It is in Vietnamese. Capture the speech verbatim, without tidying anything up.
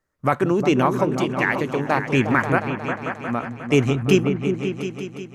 Và cái núi tiền nó không chỉ trả cho chúng ta tiền mặt đó, mà tiền hiện kim.